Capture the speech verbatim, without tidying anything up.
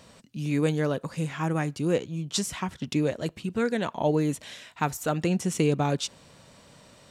you and you're like, okay, how do I do it? You just have to do it. Like, people are going to always have something to say about you.